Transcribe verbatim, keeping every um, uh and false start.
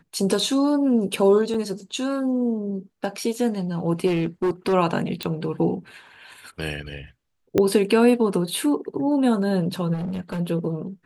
진짜 추운, 겨울 중에서도 추운 딱 시즌에는 어딜 못 돌아다닐 정도로 네네. 옷을 껴입어도 추우면은 저는 약간 조금